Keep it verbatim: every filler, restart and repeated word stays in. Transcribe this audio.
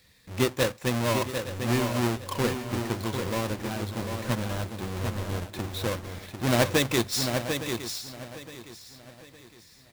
get that thing off real, real quick, because there's a lot of guys going to be coming after him there too. So, you know, I think it's, I think it's.